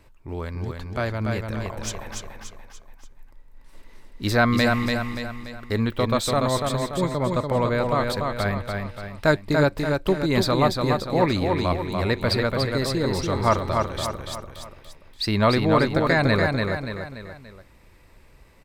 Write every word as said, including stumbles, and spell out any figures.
Luen nyt päivän mietelauseen. Isämme, en nyt ota sanoakseni kuinka monta polvea taaksepäin, täyttivät tupiensa lattiat oljilla ja lepäsivät oikein sielunsa hartaudesta. Siinä oli vuodetta käännellä.